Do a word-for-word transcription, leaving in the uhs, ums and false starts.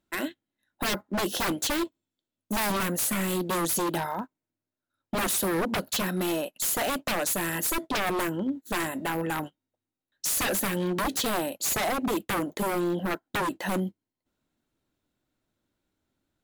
hoặc bị khiển trách vì làm sai điều gì đó. Một số bậc cha mẹ sẽ tỏ ra rất lo lắng và đau lòng, sợ rằng đứa trẻ sẽ bị tổn thương hoặc tủi thân.